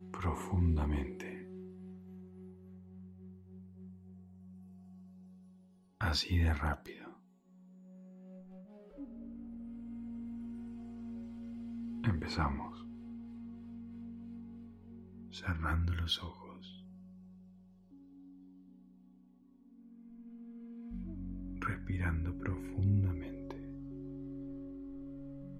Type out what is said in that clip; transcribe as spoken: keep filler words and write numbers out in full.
profundamente. Así de rápido. Empezamos. Cerrando los ojos. Respirando profundamente.